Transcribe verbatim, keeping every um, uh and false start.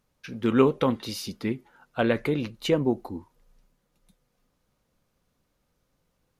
de l'authenticité, à laquelle il tient beaucoup.